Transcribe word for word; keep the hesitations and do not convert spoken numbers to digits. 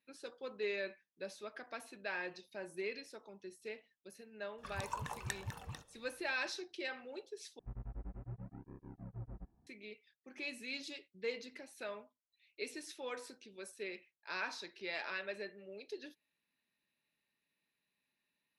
do seu poder, da sua capacidade de fazer isso acontecer, você não vai conseguir. Se você acha que é muito esforço, conseguir, porque exige dedicação. Esse esforço que você acha que é, ah, mas é muito difícil.